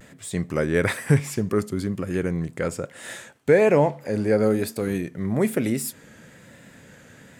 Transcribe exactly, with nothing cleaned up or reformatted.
sin playera. Siempre estoy sin playera en mi casa. Pero el día de hoy estoy muy feliz.